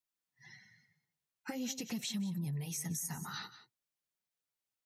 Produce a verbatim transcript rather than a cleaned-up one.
A ještě ke všemu v něm nejsem sama.